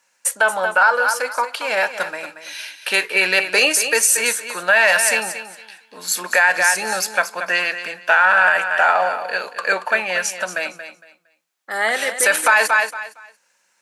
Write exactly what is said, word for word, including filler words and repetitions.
Esse da mandala eu sei qual que é também, que ele é bem específico, né? Assim, os lugarzinhos para poder pintar e tal, eu, eu conheço também. É, ele é bem Você faz...